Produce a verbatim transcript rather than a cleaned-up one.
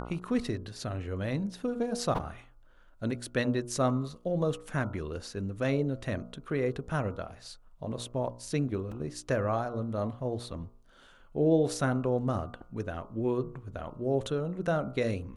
He quitted Saint-Germain's for Versailles, and expended sums almost fabulous in the vain attempt to create a paradise on a spot singularly sterile and unwholesome, all sand or mud, without wood, without water, and without game.